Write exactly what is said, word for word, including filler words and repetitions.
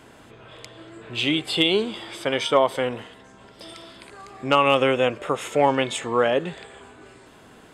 G T finished off in none other than Performance Red.